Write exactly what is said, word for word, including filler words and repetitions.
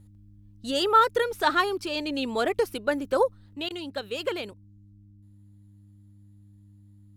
ఏమాత్రం సహాయం చేయని నీ మొరటు సిబ్బందితో నేను ఇంక వేగలేను.